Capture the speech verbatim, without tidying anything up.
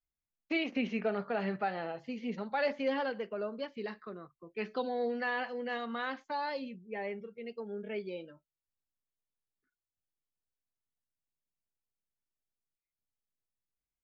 Sí, sí, sí, conozco las empanadas. Sí, sí, son parecidas a las de Colombia, sí las conozco, que es como una, una masa y, y adentro tiene como un relleno.